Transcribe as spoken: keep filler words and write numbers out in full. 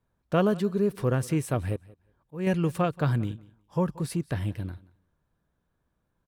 ᱛᱟᱞᱟᱡᱩᱜᱽᱨᱮ ᱯᱷᱚᱨᱟᱥᱤ ᱥᱟᱣᱦᱮᱫ ᱳᱭᱟᱨᱞᱩᱯᱷ ᱟᱜ ᱠᱟᱹᱦᱱᱤ ᱦᱚᱲ ᱠᱩᱥᱤ ᱛᱟᱦᱮᱸ ᱠᱟᱱᱟ ᱾